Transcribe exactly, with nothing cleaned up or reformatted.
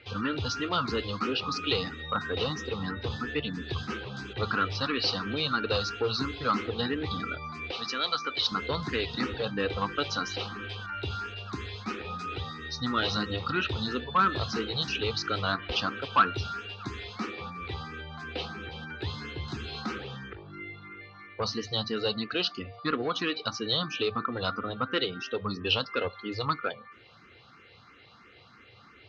инструмента снимаем заднюю крышку с клея, проходя инструментом по периметру. В экран-сервисе мы иногда используем пленку для рентгена, ведь она достаточно тонкая и крепкая для этого процесса. Снимая заднюю крышку, не забываем отсоединить шлейф сканера отпечатка пальца. После снятия задней крышки, в первую очередь отсоединяем шлейф аккумуляторной батареи, чтобы избежать короткие замыкания.